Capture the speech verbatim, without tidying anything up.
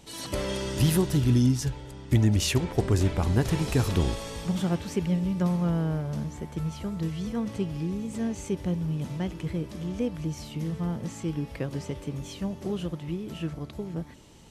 Vivante Église, une émission proposée par Nathalie Cardon. Bonjour à tous et bienvenue dans euh, cette émission de Vivante Église, s'épanouir malgré les blessures. C'est le cœur de cette émission. Aujourd'hui, je vous retrouve